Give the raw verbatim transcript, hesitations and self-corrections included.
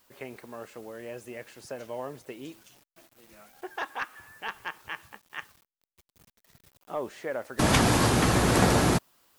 King commercial where he has the extra set of arms to eat. Yeah. Oh shit, I forgot.